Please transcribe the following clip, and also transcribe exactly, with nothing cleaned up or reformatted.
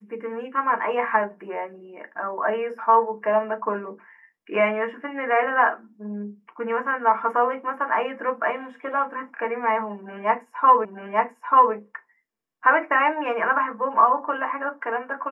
بتغنيه طبعًا عن أي حد يعني أو أي صحاب والكلام ده كله. يعني باشوف إن العيلة لأ، م تكوني مثلًا لو حصل لِك مثلًا أي drop أي مشكلة وتروحي تتكلمي معاهم، يعني عكس صحابِك يعني عكس صحابِك. صحابِك تمام يعني أنا باحبهم آه وكل حاجة والكلام ده